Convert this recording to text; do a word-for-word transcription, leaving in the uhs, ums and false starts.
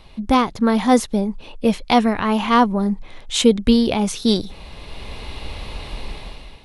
that my husband, if ever I have one, should be as he.